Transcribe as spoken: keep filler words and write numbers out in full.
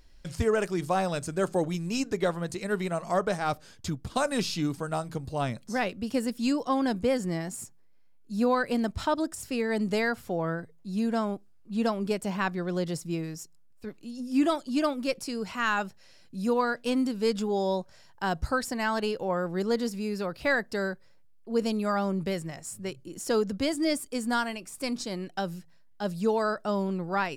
and theoretically violence, and therefore we need the government to intervene on our behalf to punish you for noncompliance. Right, because if you own a business, you're in the public sphere, and therefore you don't you don't get to have your religious views. You don't you don't get to have your individual uh, personality or religious views or character within your own business. The, so the business is not an extension of of your own rights.